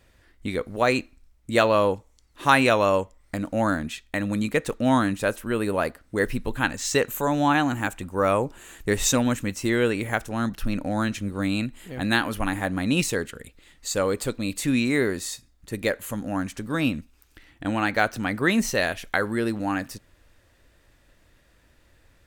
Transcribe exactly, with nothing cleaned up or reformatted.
You get white, yellow, high yellow, and orange. And when you get to orange, that's really like where people kind of sit for a while and have to grow. There's so much material that you have to learn between orange and green. Yeah. And that was when I had my knee surgery. So it took me two years to get from orange to green. And when I got to my green sash, I really wanted to